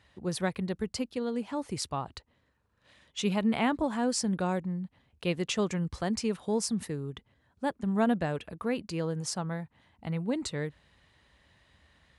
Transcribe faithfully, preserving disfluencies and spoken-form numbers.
was reckoned a particularly healthy spot. She had an ample house and garden, gave the children plenty of wholesome food, let them run about a great deal in the summer, and in winter